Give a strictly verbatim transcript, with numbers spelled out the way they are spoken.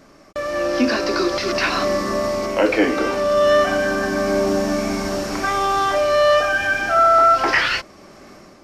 You got to go too, Tom. I can't go.